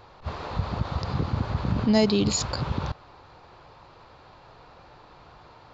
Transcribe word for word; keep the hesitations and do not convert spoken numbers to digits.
норильск